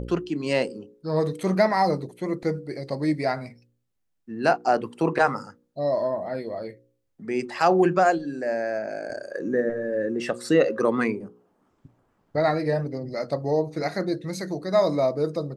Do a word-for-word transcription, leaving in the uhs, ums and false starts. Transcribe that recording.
دكتور كيميائي. هو دكتور جامعة ولا دكتور طب طبيب يعني؟ لا، دكتور جامعة. اه اه ايوه ايوه. بيتحول بقى ل... ل... لشخصية إجرامية. بان عليه جامد. طب هو في الاخر بيتمسك وكده ولا بيفضل